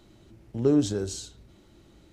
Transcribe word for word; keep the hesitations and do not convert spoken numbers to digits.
loses